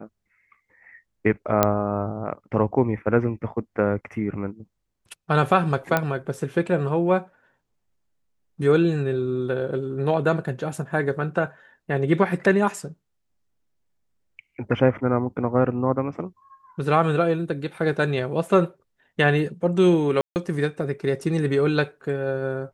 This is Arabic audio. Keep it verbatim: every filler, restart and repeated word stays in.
بيبقى تراكمي، فلازم تاخد كتير منه. انا فاهمك فاهمك، بس الفكره ان هو بيقول لي ان ال- النوع ده ما كانش احسن حاجه، فانت يعني جيب واحد تاني احسن. انت شايف ان انا ممكن اغير النوع ده مثلا؟ بصراحه من رايي ان انت تجيب حاجه تانية، واصلا يعني برضو لو شفت الفيديوهات بتاعت الكرياتين اللي بيقول لك